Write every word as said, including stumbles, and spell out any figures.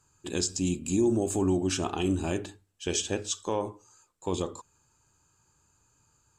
es die geomorphologische Einheit Schtscherzko-Kosakow.